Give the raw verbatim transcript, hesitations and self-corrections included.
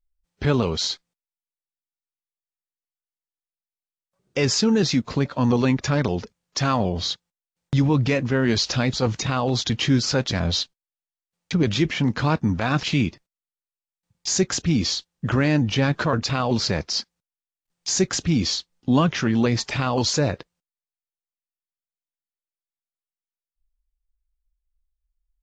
Pillows. As soon as you click on the link titled Towels, you will get various types of towels to choose, such as two Egyptian cotton bath sheet, six piece grand jacquard towel sets, six piece luxury lace towel set.